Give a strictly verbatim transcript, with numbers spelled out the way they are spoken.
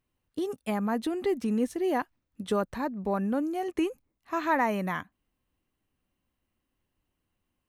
ᱤᱧ ᱮᱢᱟᱡᱚᱱ ᱨᱮ ᱡᱤᱱᱤᱥ ᱨᱮᱭᱟᱜ ᱡᱚᱛᱷᱟᱛ ᱵᱚᱨᱱᱚᱱ ᱧᱮᱞᱛᱮᱧ ᱦᱟᱦᱟᱲᱟᱜ ᱮᱱᱟ ᱾